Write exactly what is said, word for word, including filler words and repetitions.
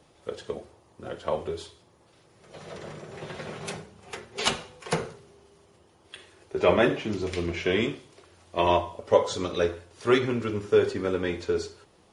vertical note holders. The dimensions of the machine are approximately three hundred thirty millimetres